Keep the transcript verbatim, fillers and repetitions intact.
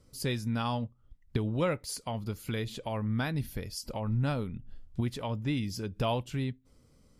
says now, the works of the flesh are manifest, are known, which are these: adultery,